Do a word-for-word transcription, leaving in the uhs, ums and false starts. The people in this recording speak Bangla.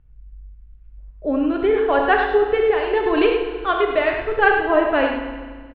অন্যদের হতাশ করতে চাই না বলে আমি ব্যর্থতার ভয় পাই।